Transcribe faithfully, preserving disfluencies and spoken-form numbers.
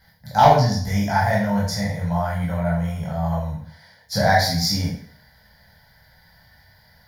I would just date. I had no intent in mind, you know what I mean? Um, to actually see it.